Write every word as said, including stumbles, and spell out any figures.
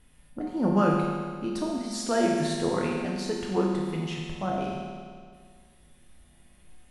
When he awoke, he told his slave the story and set to work to finish a play.